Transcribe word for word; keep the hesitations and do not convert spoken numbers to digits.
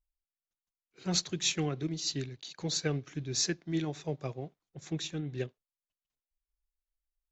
L'instruction à domicile, qui concerne plus de sept mille enfants par an, fonctionne bien.